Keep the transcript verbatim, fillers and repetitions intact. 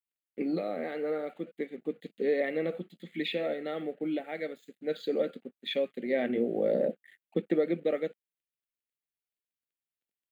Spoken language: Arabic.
لا يعني انا كنت كنت يعني انا كنت طفل شقي نعم وكل حاجه، بس في نفس الوقت كنت شاطر يعني، وكنت بجيب درجات.